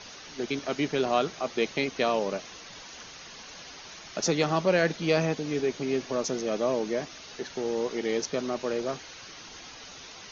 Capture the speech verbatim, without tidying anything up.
लेकिन अभी फ़िलहाल अब देखें क्या हो रहा है। अच्छा यहाँ पर ऐड किया है तो ये देखें ये थोड़ा सा ज़्यादा हो गया है, इसको इरेज़ करना पड़ेगा।